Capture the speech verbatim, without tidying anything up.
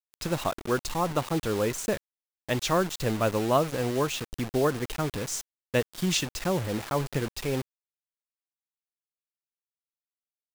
to the hut where Todd the hunter lay sick, and charged him by the love and worship he bore to the Countess, that he should tell him how he could obtain